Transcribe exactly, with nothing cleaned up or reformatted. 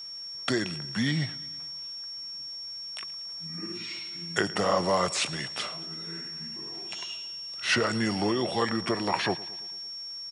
תל בי את האהבה העצמית, שאני לא יוכל יותר לחשוב